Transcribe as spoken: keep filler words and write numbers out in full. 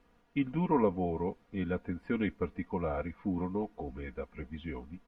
Il duro lavoro e l'attenzione ai particolari furono, come da previsioni